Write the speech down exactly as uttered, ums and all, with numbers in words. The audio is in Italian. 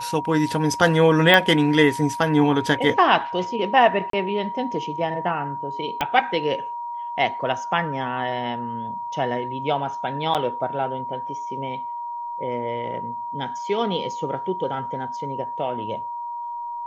So poi diciamo in spagnolo, neanche in inglese, in spagnolo, cioè che Esatto, sì, beh, perché evidentemente ci tiene tanto, sì. A parte che, ecco, la Spagna, è, mh, cioè la- l'idioma spagnolo è parlato in tantissime eh, nazioni e soprattutto tante nazioni cattoliche.